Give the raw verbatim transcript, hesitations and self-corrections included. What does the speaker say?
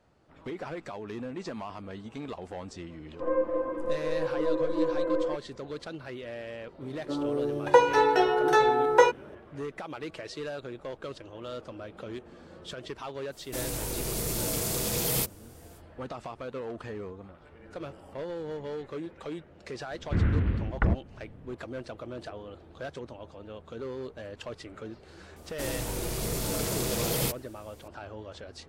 比較起舊年啊，呢隻馬係咪已經流放自如咗？誒係啊，佢喺個賽事度佢真係誒 relax 咗咯隻馬。咁佢你加埋啲騎師咧，佢個韁繩好啦，同埋佢上次跑過一次咧，韋達發揮都 OK 喎，今日。今日好好好好，佢佢其實喺賽前都同我講係會咁樣走咁樣走噶啦。佢一早同我講咗，佢都誒賽前佢即係講隻馬個狀態好過上一次。